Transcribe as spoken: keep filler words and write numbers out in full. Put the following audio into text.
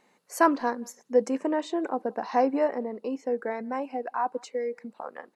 Sometimes, the definition of a behavior in an ethogram may have arbitrary component.